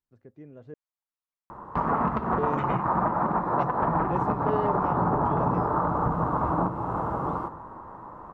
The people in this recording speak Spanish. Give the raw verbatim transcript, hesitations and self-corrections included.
los que tienen la serie. Eh,